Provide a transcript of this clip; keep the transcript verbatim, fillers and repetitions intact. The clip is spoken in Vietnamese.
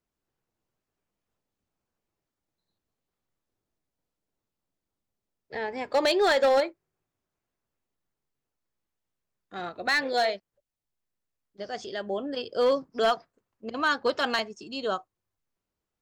À, thế à, có mấy người rồi? Ờ, có ba người. Nếu cả chị là bốn thì ừ được. Nếu mà cuối tuần này thì chị đi được.